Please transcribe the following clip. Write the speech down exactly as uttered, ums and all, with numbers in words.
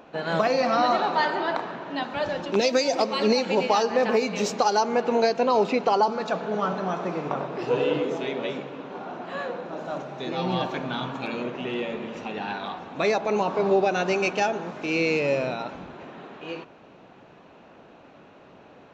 भाई हाँ मुझे भोपाल से बहुत नफरत हो चुकी है। नहीं भाई अब नहीं भोपाल में भाई जिस तालाब में तुम गए थे ना उसी तालाब में चप्पू मारते मारते गिर गया। सही सही भाई तेरा वहाँ फिर नाम फरोर के लिए लिखा जाएगा भाई। अपन वहाँ पे वो बना देंगे क्या कि